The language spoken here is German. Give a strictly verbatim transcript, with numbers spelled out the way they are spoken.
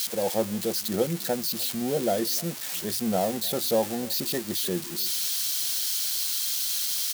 Braucher wie das Gehirn kann sich nur leisten, wessen Nahrungsversorgung sichergestellt ist.